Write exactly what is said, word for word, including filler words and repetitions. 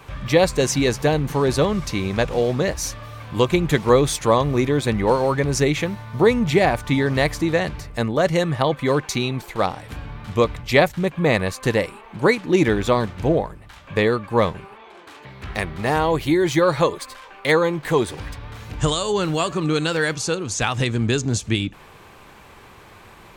just as he has done for his own team at Ole Miss. Looking to grow strong leaders in your organization? Bring Jeff to your next event and let him help your team thrive. Book Jeff McManus today. Great leaders aren't born, they're grown. And now here's your host, Aaron Kozort. Hello and welcome to another episode of South Haven Business Beat.